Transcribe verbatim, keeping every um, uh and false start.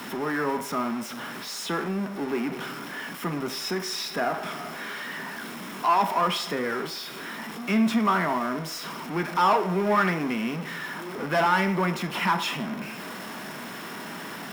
four-year-old son's certain leap from the sixth step off our stairs into my arms without warning me that I am going to catch him.